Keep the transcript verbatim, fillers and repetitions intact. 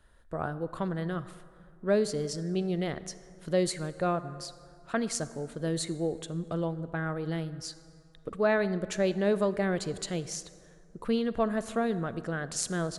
Briar were common enough, roses and mignonette for those who had gardens, honeysuckle for those who walked along the bowery lanes. But wearing them betrayed no vulgarity of taste. The queen upon her throne might be glad to smell at